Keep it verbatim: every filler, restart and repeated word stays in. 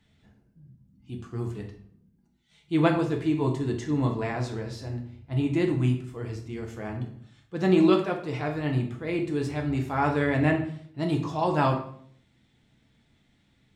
He proved it. He went with the people to the tomb of Lazarus, and, and he did weep for his dear friend. But then he looked up to heaven and he prayed to his heavenly Father, and then, and then he called out,